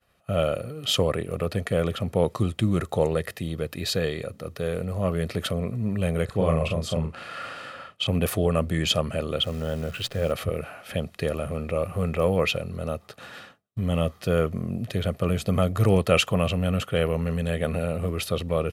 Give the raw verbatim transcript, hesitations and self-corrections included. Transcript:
äh, sorg. Och då tänker jag liksom på kulturkollektivet i sig. Att, att det, nu har vi inte liksom längre kvar något sånt som, som det forna bysamhälle som nu ännu existerar för femtio eller hundra år sedan. Men att Men att till exempel just de här gråterskorna som jag nu skrev om i min egen Hufvudstadsbladet